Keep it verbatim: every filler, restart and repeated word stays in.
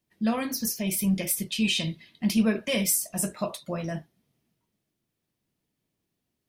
Lawrence was facing destitution, and he wrote this as a pot-boiler.